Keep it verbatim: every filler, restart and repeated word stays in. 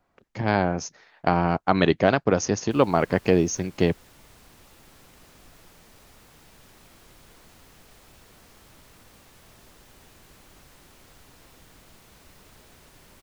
marcas ah, americanas, por así decirlo, marcas que dicen que